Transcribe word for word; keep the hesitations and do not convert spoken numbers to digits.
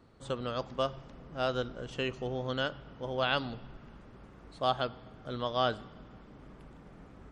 موسى بن عقبة هذا شيخه هنا وهو عمه صاحب المغازي.